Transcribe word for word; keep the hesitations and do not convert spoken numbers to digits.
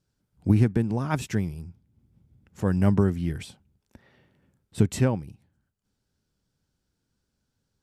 We have been live streaming for a number of years. So tell me,